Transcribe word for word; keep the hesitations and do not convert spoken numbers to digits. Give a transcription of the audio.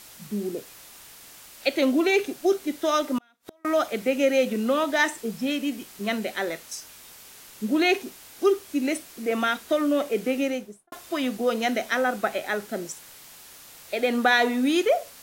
duule ete nguleki ɓurti tolke ma tollo e degereji nogas e jeeɗiɗi ñande alerte nguleki ɓurti lesɗiɗe ma tolno e degereji sappo e goo ñande alarba e alkamis eɗen mbawi wiide